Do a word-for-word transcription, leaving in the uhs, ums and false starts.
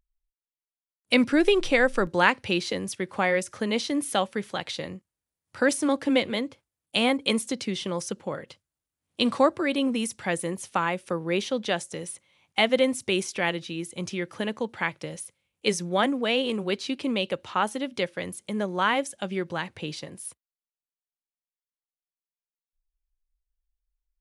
Improving care for Black patients requires clinician self-reflection, personal commitment, and institutional support. Incorporating these Presence five for racial justice, evidence-based strategies into your clinical practice is one way in which you can make a positive difference in the lives of your Black patients.